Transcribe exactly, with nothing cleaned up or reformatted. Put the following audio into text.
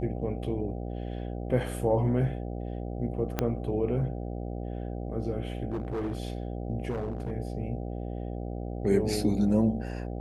enquanto performer, enquanto cantora, mas eu acho que depois de ontem, assim, Foi eu absurdo, não?